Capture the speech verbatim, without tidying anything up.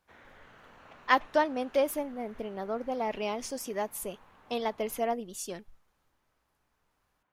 Actualmente es el entrenador de la Real Sociedad C, en la Tercera División.